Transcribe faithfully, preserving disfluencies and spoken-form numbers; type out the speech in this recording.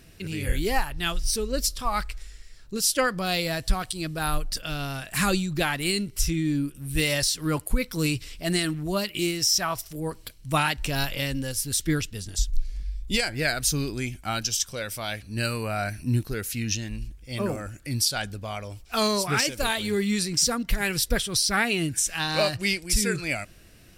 in, in here. Yeah. Now, so let's talk. Let's start by uh, talking about uh, how you got into this real quickly, and then what is South Fork Vodka and the, the spirits business? Yeah, yeah, absolutely. Uh, just to clarify, no uh, nuclear fusion and oh. or inside the bottle. Oh, I thought you were using some kind of special science. Uh, well, we, we to... certainly are.